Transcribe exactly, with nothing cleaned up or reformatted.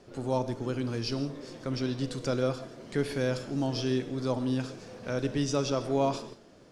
Pouvoir découvrir une région, comme je l'ai dit tout à l'heure, que faire, où manger, où dormir, euh, les paysages à voir.